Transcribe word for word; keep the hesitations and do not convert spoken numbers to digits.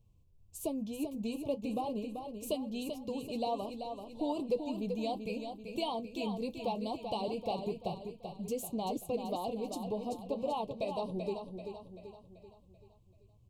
ਸੰਗੀਤ ਦੀ ਪ੍ਰਤਿਭਾ ਨੇ ਸੰਗੀਤ ਤੋਂ ਇਲਾਵਾ ਹੋਰ ਗਤੀਵਿਧੀਆਂ 'ਤੇ ਧਿਆਨ ਕੇਂਦਰਿਤ ਕਰਨਾ ਤਾਰੇ ਕਰ ਦਿੱਤਾ, ਜਿਸ ਨਾਲ ਪਰਿਵਾਰ ਵਿੱਚ ਬਹੁਤ ਘਬਰਾਹਟ ਪੈਦਾ ਹੋ ਗਈ।